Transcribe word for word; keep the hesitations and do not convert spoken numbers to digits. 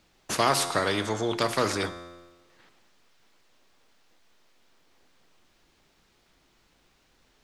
Faço, cara, e vou voltar a fazer.